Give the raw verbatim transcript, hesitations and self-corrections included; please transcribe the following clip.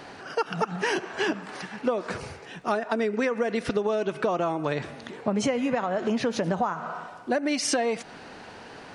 Look, I, I mean, we're ready for the word of God, aren't we? 我们现在预备好了领受神的话。Let me say